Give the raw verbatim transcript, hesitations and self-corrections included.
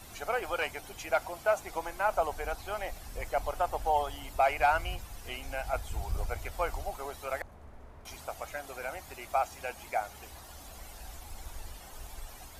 Cioè, però io vorrei che tu ci raccontassi com'è nata l'operazione eh, che ha portato poi Bairami in azzurro, perché poi comunque questo ragazzo ci sta facendo veramente dei passi da gigante.